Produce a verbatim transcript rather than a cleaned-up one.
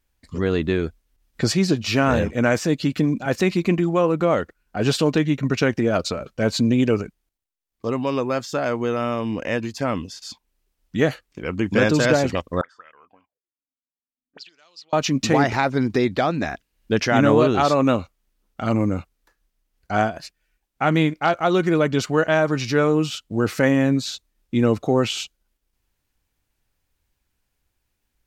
Really do. Because he's a giant, yeah. and I think he can. I think he can do well at guard. I just don't think he can protect the outside. That's neat of it. Put him on the left side with um Andrew Thomas. Yeah, that'd be fantastic. Dude, I was watching tape. Why haven't they done that? They're trying you know to what? lose. I don't know. I don't know. I, I mean, I, I look at it like this: we're average Joes. We're fans. You know, of course.